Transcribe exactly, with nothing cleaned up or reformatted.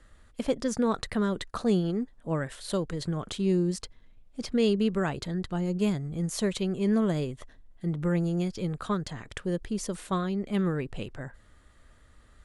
If it does not come out clean, or if soap is not used, it may be brightened by again inserting in the lathe and bringing it in contact with a piece of fine emery paper.